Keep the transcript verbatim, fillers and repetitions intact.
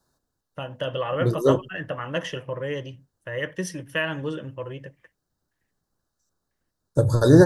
فانت بالعربيه الكهرباء بالظبط. لا، انت ما عندكش الحريه دي، فهي بتسلب فعلا جزء من حريتك. طب خلينا